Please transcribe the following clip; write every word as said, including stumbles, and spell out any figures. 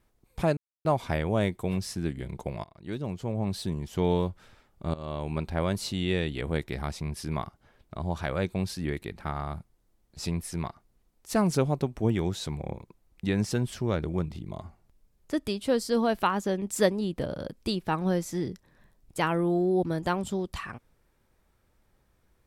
派到海外公司的员工啊，有一种状况是你说，呃，我们台湾企业也会给他薪资嘛，然后海外公司也会给他薪资嘛，这样子的话都不会有什么延伸出来的问题吗？这的确是会发生争议的地方，会是假如我们当初谈